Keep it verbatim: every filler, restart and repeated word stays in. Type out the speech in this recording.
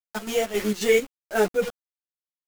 Arrière érigée, un peu